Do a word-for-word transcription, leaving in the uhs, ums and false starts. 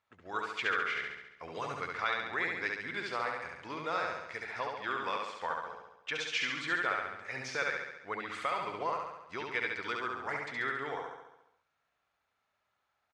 worth cherishing. A one-of-a-kind ring that you designed at Blue Nile can help your love sparkle. Just choose your diamond and setting. When you found the one, you'll get it delivered right to your door.